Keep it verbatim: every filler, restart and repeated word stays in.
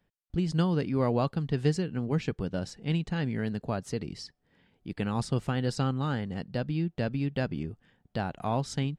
Please know that you are welcome to visit and worship with us anytime you're in the Quad Cities. You can also find us online at w w w dot all saint